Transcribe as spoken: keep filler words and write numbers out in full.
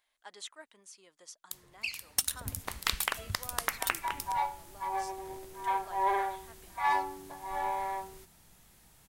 A discrepancy of this unnatural kind gave rise to lust, to life and happiness.